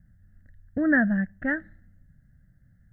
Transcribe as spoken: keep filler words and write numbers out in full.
Una vacca.